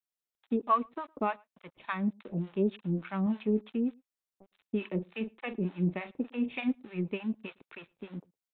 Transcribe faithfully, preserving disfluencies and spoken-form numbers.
He also got the chance to engage in ground duties. He assisted in investigations within his precinct.